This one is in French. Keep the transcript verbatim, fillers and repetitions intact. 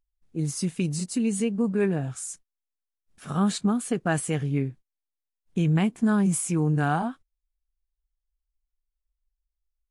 Il suffit d'utiliser Google Earth. Franchement, c'est pas sérieux. Et maintenant ici au nord,